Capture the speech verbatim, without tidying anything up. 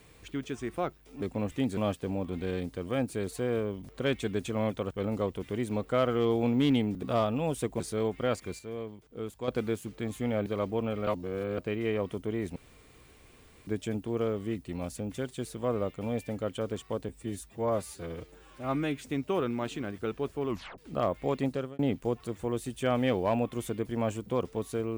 Știu ce să-i fac. De cunoștință cunoaște modul de intervenție, se trece de cele mai multe ori pe lângă autoturism, măcar un minim, da, nu se să oprească, să scoate de sub tensiune de la bornele bateriei autoturism. De centură victima, să încerce să vadă dacă nu este încarcerată și poate fi scoasă. Am extintor în mașină, adică îl pot folosi. Da, pot interveni, pot folosi ce am eu, am o trusă de prim ajutor, pot să-l